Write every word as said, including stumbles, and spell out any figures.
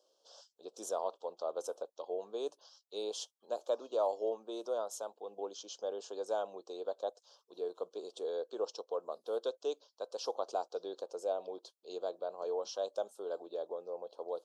ugye tizenhat ponttal vezetett a Honvéd, és neked ugye a Honvéd olyan szempontból is ismerős, hogy az elmúlt éveket ugye ők a piros csoportban töltötték, tehát te sokat láttad őket az elmúlt években, ha jól sejtem, főleg ugye gondolom, hogyha volt